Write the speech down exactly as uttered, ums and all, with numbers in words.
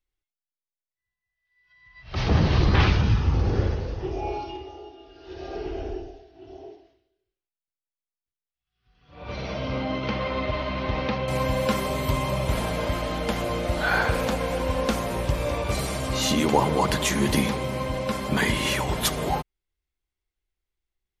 希望我的决定没有错。